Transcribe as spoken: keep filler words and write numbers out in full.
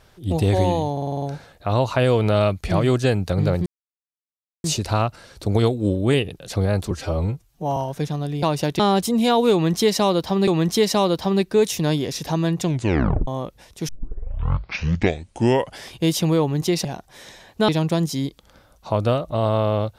以德语、哦、然后还有呢朴佑镇等等、嗯、其他总共有五位成员组成。哇，非常的厉害。那、呃、今天要为我们介绍的他们的我们介绍的他们的歌曲呢，也是他们正宗呃就是主打歌，也请为我们介绍一下那这张专辑。好的，呃